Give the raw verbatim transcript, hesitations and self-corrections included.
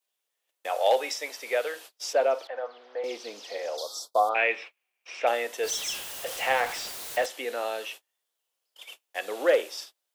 Now, all these things together set up an amazing tale of spies, scientists, attacks, espionage, and the race